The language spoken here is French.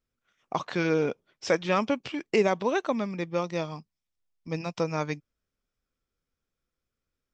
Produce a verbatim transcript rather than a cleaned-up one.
Alors que ça devient un peu plus élaboré quand même, les burgers, hein. Maintenant, t'en as avec